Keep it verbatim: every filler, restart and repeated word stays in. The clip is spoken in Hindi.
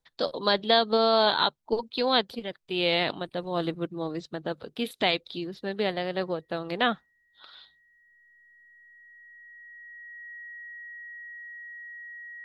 तो मतलब अ, आपको क्यों अच्छी लगती है, मतलब हॉलीवुड मूवीज, मतलब किस टाइप की? उसमें भी अलग अलग होते होंगे ना।